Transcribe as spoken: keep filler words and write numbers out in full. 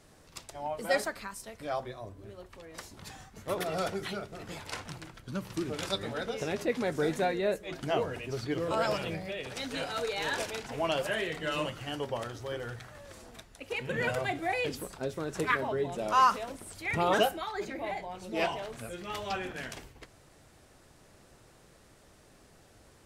Is there sarcastic? Yeah, I'll be on. Let me look for you. Oh. There's no food. So I just have to wear this? Can I take my braids out yet? It's no. It looks beautiful. Oh, yeah. Oh, yeah? I want to there you go. Like handlebars later. I can't put it over my braids. I just, I just want to take my braids out. Ah. Jeremy, huh? How small is your head? Yeah. There's not a lot in there.